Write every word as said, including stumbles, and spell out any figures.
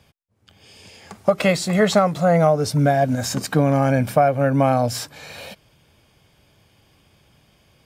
Okay, so here's how I'm playing all this madness that's going on in five hundred miles.